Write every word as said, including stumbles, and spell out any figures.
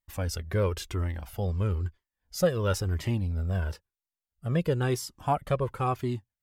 sacrifice a goat during a full moon, slightly less entertaining than that. I make a nice hot cup of coffee,